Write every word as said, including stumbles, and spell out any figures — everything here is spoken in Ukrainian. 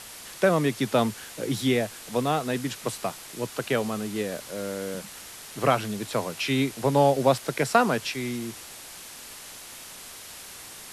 темам, які там є, вона найбільш проста. От таке у мене є е, враження від цього. Чи воно у вас таке саме, чи...